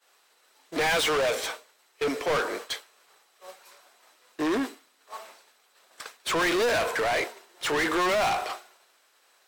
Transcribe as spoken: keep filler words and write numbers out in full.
Nazareth important? Hmm? It's where he lived, right? It's where he grew up.